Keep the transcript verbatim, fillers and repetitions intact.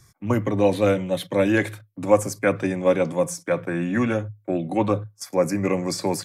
Мы продолжаем наш проект двадцать пятое января - двадцать пятое июля, полгода с Владимиром Высоцким.